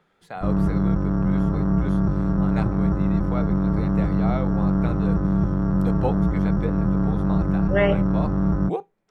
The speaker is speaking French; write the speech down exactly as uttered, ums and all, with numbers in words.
Ça observe un peu plus, ou être plus en harmonie des fois avec notre intérieur ou en temps de, de pause, que j'appelle, de pause mentale, peu Ouais. importe. Oups!